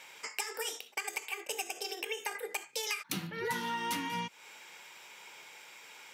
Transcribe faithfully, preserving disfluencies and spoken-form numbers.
Come quick! Dapat tekan kita killing grito to tequila!